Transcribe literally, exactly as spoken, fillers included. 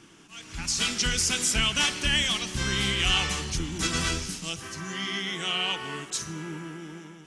Passengers set sail that day on a three-hour tour, a three-hour tour.